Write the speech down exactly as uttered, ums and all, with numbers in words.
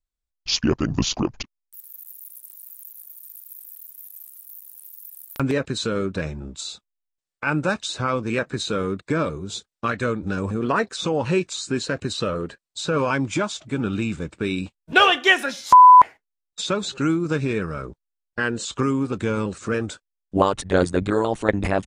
Skipping the script. And the episode ends. And that's how the episode goes. I don't know who likes or hates this episode, so I'm just gonna leave it be. No one gives a shit! So screw the hero. And screw the girlfriend. What does the girlfriend have